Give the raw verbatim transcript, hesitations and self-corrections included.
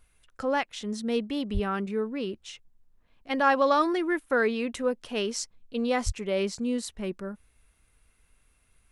collections may be beyond your reach, and I will only refer you to a case in yesterday's newspaper.